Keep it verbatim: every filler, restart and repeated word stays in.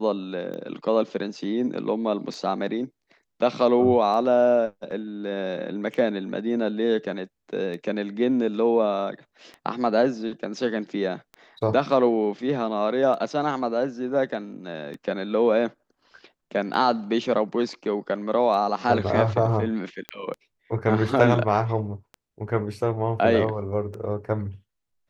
ال- القادة الفرنسيين اللي هم المستعمرين اه. دخلوا على ال- المكان المدينة اللي هي كانت كان الجن اللي هو أحمد عز كان ساكن فيها. صح. دخلوا فيها نهارية. أساسا أحمد عز ده كان كان اللي هو إيه، كان قاعد بيشرب ويسكي وكان مروق على حال كان في اه. الفيلم في الأول. وكان بيشتغل لا. معاهم، وكان بيشتغل معاهم في أيوه. الأول برضه. اه كمل.